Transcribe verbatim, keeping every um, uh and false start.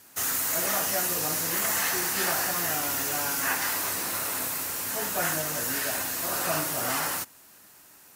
Các bạn xem rồi bắn thấy khi, khi đặt xong là, là không cần phải gì cả, các bạn cầm thoải mái.